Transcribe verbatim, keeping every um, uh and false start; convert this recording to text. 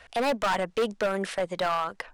and I bought a big bone for the dog.